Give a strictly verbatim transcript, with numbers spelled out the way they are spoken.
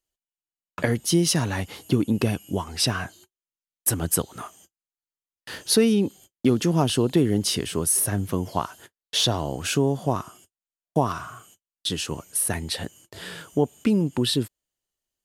而接下来又应该往下怎么走呢？所以有句话说，对人且说三分话，少说话，话只说三成。我并不是